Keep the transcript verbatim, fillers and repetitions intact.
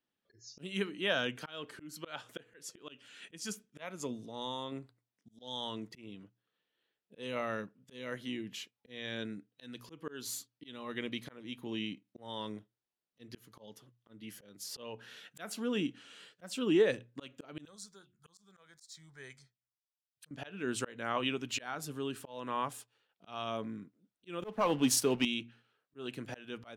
Yeah, Kyle Kuzma out there. So like, it's just that is a long, long team. They are they are huge, and and the Clippers, you know, are going to be kind of equally long and difficult on defense. So that's really that's really it. Like, I mean, those are the those are the Nuggets' two big competitors right now. You know, the Jazz have really fallen off. Um, you know, they'll probably still be really competitive by